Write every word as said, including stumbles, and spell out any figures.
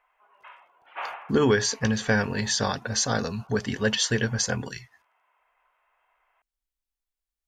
Lewis and his family sought asylum with the Legislative Assembly.